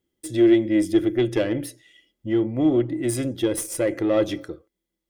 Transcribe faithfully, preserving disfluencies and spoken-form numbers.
during these difficult times, your mood isn't just psychological.